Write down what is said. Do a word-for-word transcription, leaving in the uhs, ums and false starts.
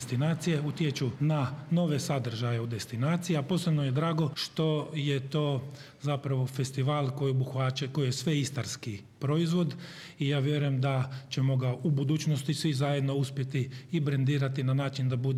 Destinacije utječu na nove sadržaje u destinaciji, a posebno je drago što je to zapravo festival koji obuhvaća, koji je sve istarski proizvod i ja vjerujem da ćemo ga u budućnosti svi zajedno uspjeti i brendirati na način da bude